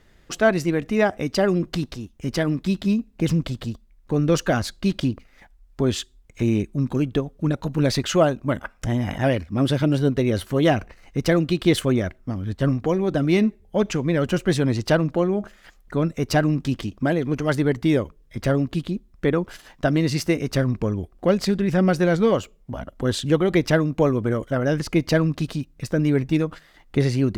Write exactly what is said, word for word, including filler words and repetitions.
gustar, es divertida, echar un kiki, echar un kiki, ¿qué es un kiki? Con dos Ks, kiki, pues eh, un coito, una cópula sexual, bueno, eh, a ver, vamos a dejarnos de tonterías, follar, echar un kiki es follar, vamos, echar un polvo también, ocho, mira, ocho expresiones, echar un polvo con echar un kiki, ¿vale? Es mucho más divertido echar un kiki, pero también existe echar un polvo. ¿Cuál se utiliza más de las dos? Bueno, pues yo creo que echar un polvo, pero la verdad es que echar un kiki es tan divertido que se sigue utilizando.